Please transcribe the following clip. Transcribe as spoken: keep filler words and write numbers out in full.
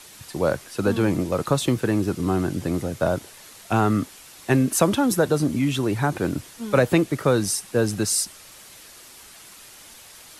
to work. So they're doing a lot of costume fittings at the moment and things like that. Um, and sometimes that doesn't usually happen. Mm. But I think because there's this